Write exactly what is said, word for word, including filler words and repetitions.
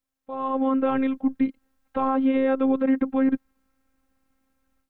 பாவம் அந்த அணில் குட்டி, தாயே அதை உதறிட்டு போயிரு.